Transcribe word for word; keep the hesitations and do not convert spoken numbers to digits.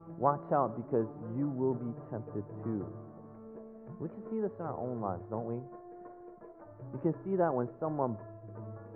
Watch out, because you will be tempted too. We can see this in our own lives, don't we? You can see that when someone